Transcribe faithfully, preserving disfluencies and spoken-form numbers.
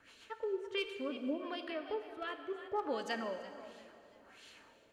Street food मुम्बईको एउटा स्वादिष्ट भोजन हो।